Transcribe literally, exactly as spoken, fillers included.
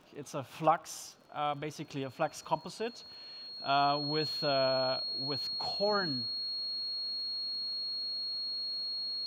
It's a flux, uh, basically a flux composite uh, with, uh, with corn